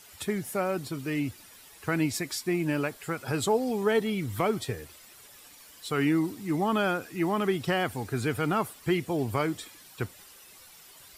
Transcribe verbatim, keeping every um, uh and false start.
two-thirds of the twenty sixteen electorate has already voted. So you you want to you want to be careful, because if enough people vote to